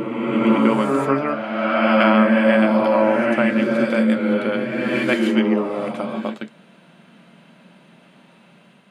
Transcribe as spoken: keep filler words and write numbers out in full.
going further, um, and I'll try and include that in the next video when we talk about the